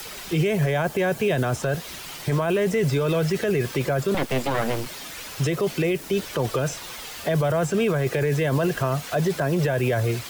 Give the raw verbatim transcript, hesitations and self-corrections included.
इहे हयातियाती अनासर हिमालय जे जियोलॉजिकल इर्तिका जो नतीजो आहिनि जेको प्लेट टेक्टोनिक्स ऐं बराज़मी वहिकरे जे अमल खां अॼु ताईं जारी आहे।